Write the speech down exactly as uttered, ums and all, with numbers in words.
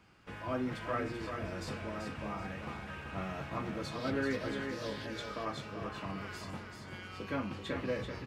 Audience prizes uh, supplied by uh, Omnibus Library, Ezra Hill, and Cross Comics. So come, check it out.